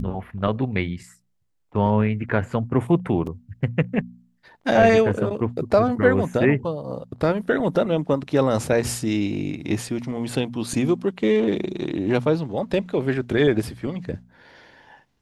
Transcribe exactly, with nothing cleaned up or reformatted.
no final do mês. Então, é uma indicação para o futuro. A É, eu, indicação para o eu, eu tava futuro me para perguntando, você. quan- eu tava me perguntando mesmo quando que ia lançar esse, esse último Missão Impossível, porque já faz um bom tempo que eu vejo o trailer desse filme, cara.